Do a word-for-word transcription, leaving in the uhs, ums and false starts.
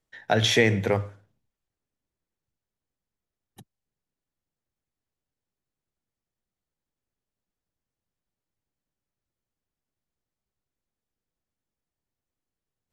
al centro.